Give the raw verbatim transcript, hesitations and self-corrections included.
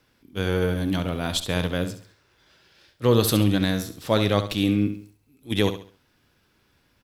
ö, nyaralást tervez. Ródoszon ugyanez, Falirakin, ugye ott